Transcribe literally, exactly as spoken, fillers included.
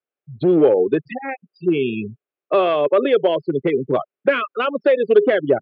duo, the tag team of Aaliyah Boston and Caitlin Clark. Now, and I'm going to say this with a caveat.